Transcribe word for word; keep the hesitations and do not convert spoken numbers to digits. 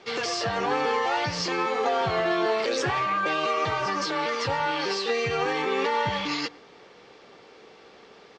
The sun will rise tomorrow, 'cause lightning doesn't strike twice for you and I.